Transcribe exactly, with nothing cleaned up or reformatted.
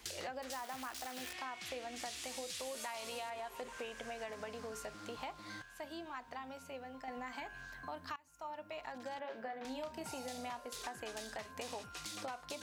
अगर ज़्यादा मात्रा में इसका आप सेवन करते हो तो डायरिया या फिर पेट में गड़बड़ी हो सकती है। सही मात्रा में सेवन करना है और ख़ास तौर पे अगर गर्मियों के सीज़न में आप इसका सेवन करते हो तो आपके